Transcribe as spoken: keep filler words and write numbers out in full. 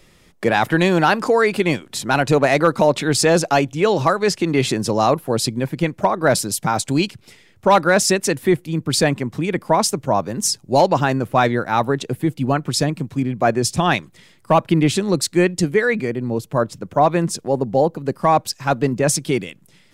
Good afternoon. I'm Corey Canute. Manitoba Agriculture says ideal harvest conditions allowed for significant progress this past week. Progress sits at fifteen percent complete across the province, well behind the five-year average of fifty-one percent completed by this time. Crop condition looks good to very good in most parts of the province, while the bulk of the crops have been desiccated.